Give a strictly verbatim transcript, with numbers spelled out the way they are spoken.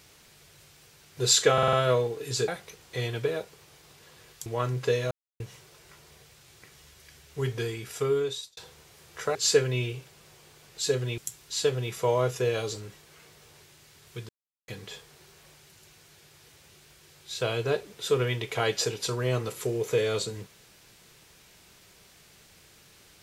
The scale is back and about one thousand with the first track, seventy, seventy, seventy-five thousand with the second. So that sort of indicates that it's around the four thousand